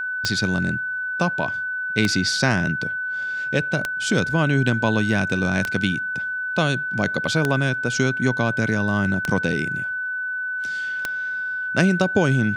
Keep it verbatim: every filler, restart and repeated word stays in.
sellainen tapa, ei siis sääntö, että syöt vaan yhden pallon jäätelöä etkä viittä. Tai vaikkapa sellainen, että syöt joka aterialla aina proteiinia. Näihin tapoihin